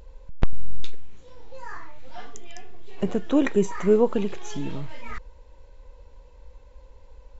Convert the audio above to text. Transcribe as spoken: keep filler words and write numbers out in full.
это только из твоего коллектива